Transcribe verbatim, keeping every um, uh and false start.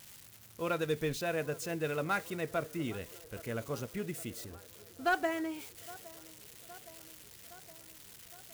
Ora deve pensare ad accendere la macchina e partire, perché è la cosa più difficile. Va bene.